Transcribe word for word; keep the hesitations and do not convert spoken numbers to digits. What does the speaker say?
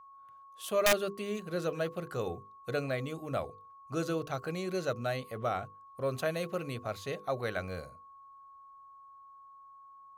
स्वराजती रोजाबनायफोरखौ रोंनायनि उनाव गोजौ थाखोनि रोजाबनाय एबा रनसायनायफोरनि फारसे आवगायलाङो।